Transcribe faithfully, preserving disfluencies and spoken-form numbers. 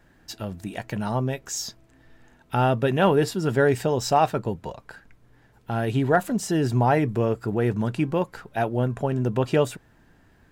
of the economics. Uh, but no, this was a very philosophical book. Uh, he references my book, A Way of Monkey book, at one point in the book. He also